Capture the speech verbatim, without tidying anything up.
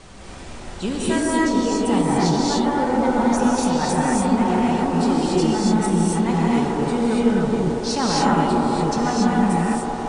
じゅうさんにち現在の新型コロナ感染者はせんななひゃくごじゅういちまんななせんななひゃくごじゅうろくにん、死者はよんじゅうはちまんななせん